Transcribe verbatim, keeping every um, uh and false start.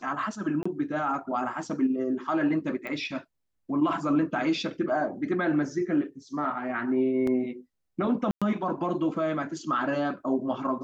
على حسب المود بتاعك وعلى حسب ال- الحاله اللي انت بتعيشها واللحظه اللي انت عايشها، بتبقى بتبقى المزيكا اللي بتسمعها يعني. لو انت هايبر برضه فاهم، هتسمع راب او مهرجان